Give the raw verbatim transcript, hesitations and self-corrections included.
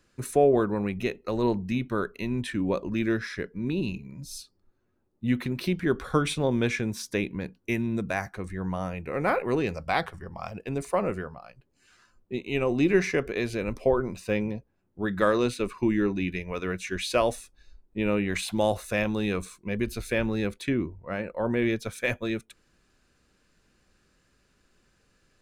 forward, when we get a little deeper into what leadership means, you can keep your personal mission statement in the back of your mind, or not really in the back of your mind, in the front of your mind. You know, leadership is an important thing regardless of who you're leading, whether it's yourself, you know, your small family of, maybe it's a family of two, right? Or maybe it's a family of two.